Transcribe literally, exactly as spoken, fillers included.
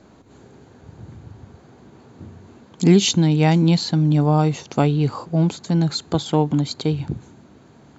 лично я не сомневаюсь в твоих умственных способностей